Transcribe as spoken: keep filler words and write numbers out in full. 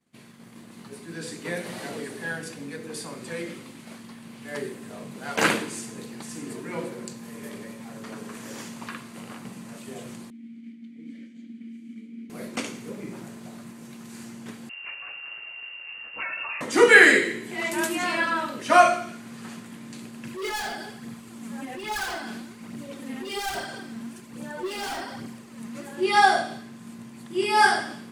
Let's do this again. That way your parents can get this on tape. There you go. That way they can see you real good. Hey, hey, hey. Okay. Wait, you'll be high. To me! Shut! Yeah. Yeah. Yeah.